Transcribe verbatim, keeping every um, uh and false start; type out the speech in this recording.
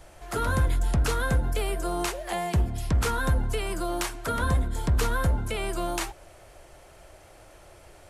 Contigo, ey, contigo, con, contigo.